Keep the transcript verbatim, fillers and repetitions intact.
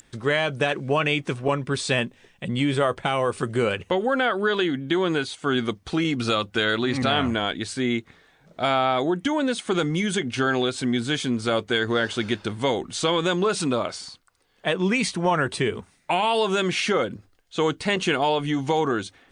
grab that one-eighth of one percent and use our power for good. But we're not really doing this for the plebes out there. At least no. I'm not. You see, uh, we're doing this for the music journalists and musicians out there who actually get to vote. Some of them listen to us. At least one or two. All of them should. So attention, all of you voters.